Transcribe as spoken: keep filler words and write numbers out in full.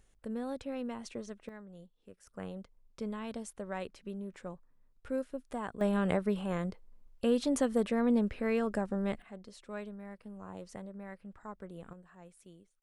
"The military masters of Germany," he exclaimed, "denied us the right to be neutral. Proof of that lay on every hand. Agents of the German imperial government had destroyed American lives and American property on the high seas.